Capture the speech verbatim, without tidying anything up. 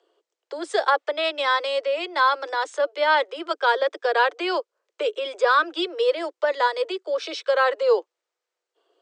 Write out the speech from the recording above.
तुस अपने ञ्याणे दे नामनासब ब्यहार दी वकालत करा 'रदे ओ ते इल्जाम गी मेरे उप्पर लाने दी कोशश करा 'रदे ओ।